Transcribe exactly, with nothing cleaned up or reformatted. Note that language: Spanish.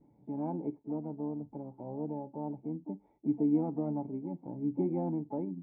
Explota a todos los trabajadores, a toda la gente y se lleva todas las riquezas. ¿Y qué queda en el país?